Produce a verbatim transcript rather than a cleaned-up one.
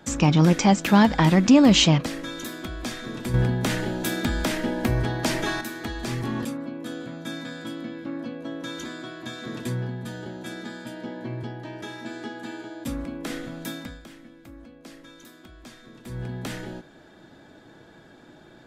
Schedule a test drive at our dealership.